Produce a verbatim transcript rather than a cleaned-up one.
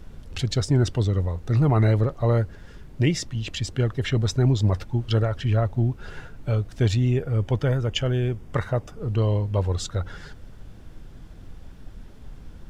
předčasně nespozoroval. Tenhle manévr ale nejspíš přispěl ke všeobecnému zmatku v řadách křižáků, kteří poté začali prchat do Bavorska.